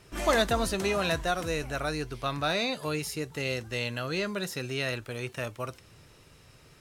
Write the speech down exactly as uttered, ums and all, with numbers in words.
Bueno, estamos en vivo en la tarde de Radio Tupambaé. Hoy siete de noviembre es el día del periodista deportivo.